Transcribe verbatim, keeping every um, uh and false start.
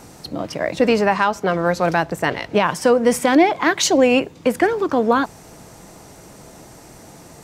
military. So these are the House numbers. What about the Senate? Yeah, so the Senate actually is going to look a lot